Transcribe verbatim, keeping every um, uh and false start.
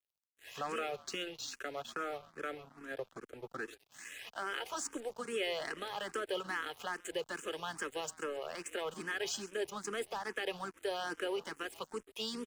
Laura kama sha iram în aeroport în București. A fost cu bucurie mare, toată lumea a aflat de performanța voastră extraordinară și îți mulțumesc tare, tare mult că, uite, v-ați făcut timp